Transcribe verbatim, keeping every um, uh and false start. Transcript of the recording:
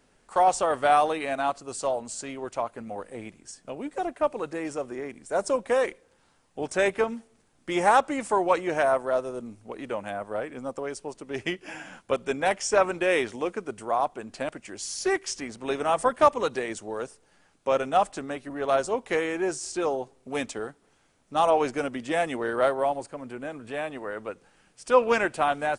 Across our valley and out to the Salton Sea, we're talking more eighties. Now, we've got a couple of days of the eighties. That's okay. We'll take them. Be happy for what you have rather than what you don't have, right? Isn't that the way it's supposed to be? But the next seven days, look at the drop in temperature. sixties, believe it or not, for a couple of days worth, but enough to make you realize, okay, it is still winter. Not always going to be January, right? We're almost coming to an end of January, but still wintertime. That's